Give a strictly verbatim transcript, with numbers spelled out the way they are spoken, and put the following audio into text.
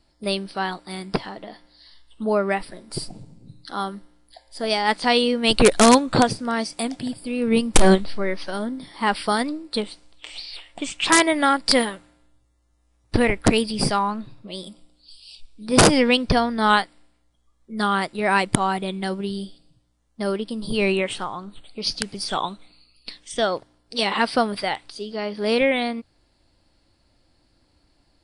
name file and how to more reference. Um, so yeah, that's how you make your own customized M P three ringtone for your phone. Have fun. Just, just try to not to put a crazy song. I mean, this is a ringtone, not, not your iPod, and nobody, nobody can hear your song, your stupid song. So yeah, have fun with that. See you guys later, and